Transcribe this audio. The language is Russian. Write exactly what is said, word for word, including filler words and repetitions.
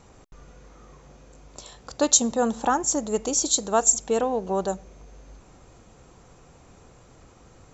кто чемпион франции две тысячи двадцать первого года